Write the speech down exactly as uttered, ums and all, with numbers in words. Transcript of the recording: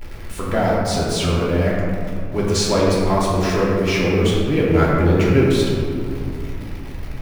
"Forgot," said Servadac, with the slightest possible shrug of his shoulders. "We have not been introduced."